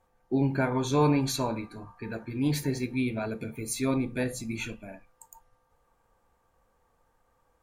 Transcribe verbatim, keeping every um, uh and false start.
Un carosone insolito, che da pianista eseguiva alla perfezione i pezzi di Chopin.